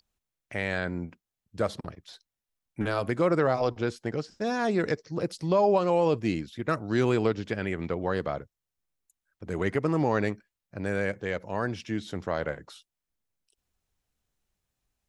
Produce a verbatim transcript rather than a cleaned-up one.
and dust mites. Now they go to their allergist and they go, yeah, you're, it's, it's low on all of these. You're not really allergic to any of them. Don't worry about it. But they wake up in the morning and they, they have orange juice and fried eggs.